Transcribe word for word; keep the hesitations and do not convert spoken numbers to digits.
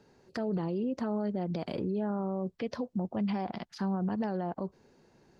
câu đấy thôi là để ờ, kết thúc mối quan hệ, xong rồi bắt đầu là ok,